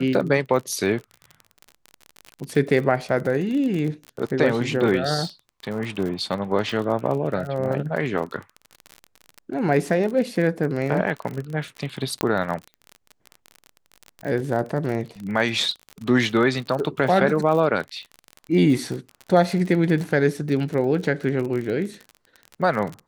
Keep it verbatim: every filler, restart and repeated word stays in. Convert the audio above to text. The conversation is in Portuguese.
E também pode ser. Você tem baixado aí? Eu você tenho os dois. Tenho os dois. Só não gosto de jogar Valorant, ah, mas nós joga. Não, mas isso aí é besteira também, né? É, comigo não tem frescura, não. Exatamente. Mas dos dois, então, tu prefere pode... o Valorant? Isso. Tu acha que tem muita diferença de um pro outro, já que tu jogou os dois? Mano,